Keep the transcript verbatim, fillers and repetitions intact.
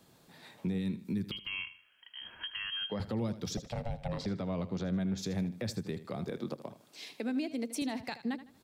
niin, niin kun ehkä luettu sillä tavalla, kun se ei mennyt siihen estetiikkaan tietyllä tapaa. Ja mä mietin, että siinä ehkä nä-